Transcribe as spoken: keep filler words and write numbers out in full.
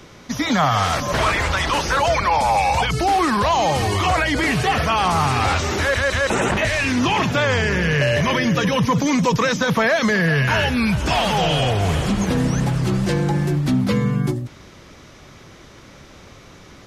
cuarenta y dos cero uno de Bull Road, Coraiville, Texas. El norte, noventa y ocho punto tres F M. Con todo.